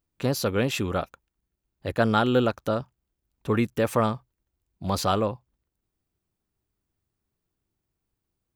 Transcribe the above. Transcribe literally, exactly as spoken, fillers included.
हें सगळें शिवराक. हेका नाल्ल लागता, थोडीं तेफळां, मसालो